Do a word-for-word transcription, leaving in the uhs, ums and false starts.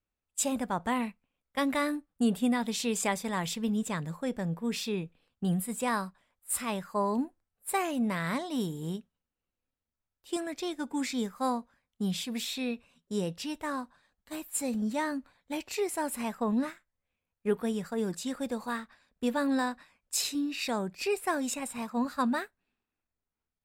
亲爱的宝贝儿，刚刚你听到的是小雪老师为你讲的绘本故事，名字叫《彩虹在哪里》。听了这个故事以后，你是不是也知道该怎样来制造彩虹啦？如果以后有机会的话，别忘了亲手制造一下彩虹好吗？